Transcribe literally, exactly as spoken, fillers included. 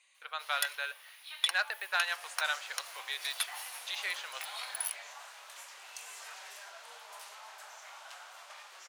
Van Valendel i na te pytania postaram się odpowiedzieć w dzisiejszym odcinku.